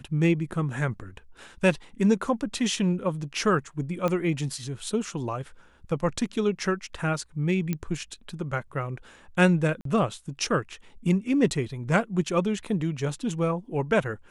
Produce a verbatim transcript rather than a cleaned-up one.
may become hampered, that in the competition of the church with the other agencies of social life, the particular church task may be pushed to the background, and that thus the church, in imitating that which others can do just as well or better,